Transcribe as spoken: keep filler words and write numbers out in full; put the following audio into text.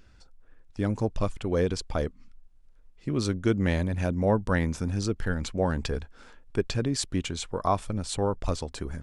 The uncle puffed away at his pipe. He was a good man and had more brains than his appearance warranted, but Teddy's speeches were often a sore puzzle to him.